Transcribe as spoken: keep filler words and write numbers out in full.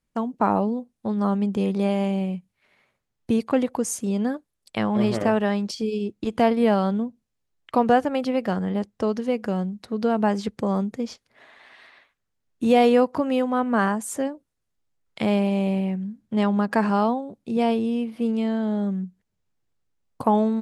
São Paulo. O nome dele é Piccoli Cucina. É um Aham. restaurante italiano, completamente vegano. Ele é todo vegano, tudo à base de plantas. E aí eu comi uma massa, é, né, um macarrão, e aí vinha com